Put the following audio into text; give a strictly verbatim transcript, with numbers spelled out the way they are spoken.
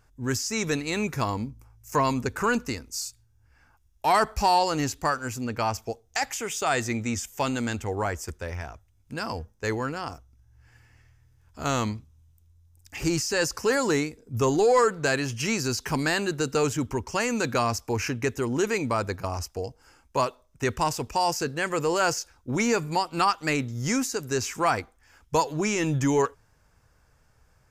receive an income from the Corinthians. Are Paul and his partners in the gospel exercising these fundamental rights that they have? No, they were not. Um, he says clearly, the Lord, that is Jesus, commanded that those who proclaim the gospel should get their living by the gospel. But the Apostle Paul said, nevertheless, we have not made use of this right, but we endure